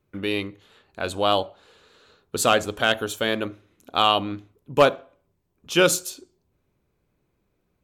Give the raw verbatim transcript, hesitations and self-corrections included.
being as well, besides the Packers fandom. Um, but just